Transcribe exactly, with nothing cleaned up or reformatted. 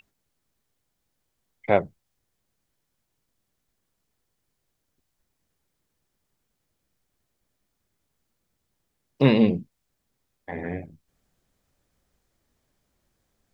ครับอืมอืมอ่า